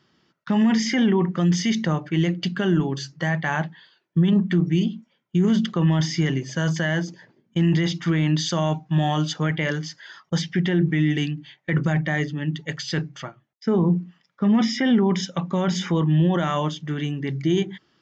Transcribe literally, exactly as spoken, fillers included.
Commercial load consists of electrical loads that are meant to be used commercially, such as in restaurants, shops, malls, hotels, hospital building, advertisement, et cetera. So, commercial loads occurs for more hours during the day